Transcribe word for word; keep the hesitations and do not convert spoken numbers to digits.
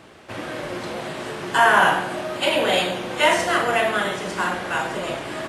Uh, anyway, that's not what I wanted to talk about today.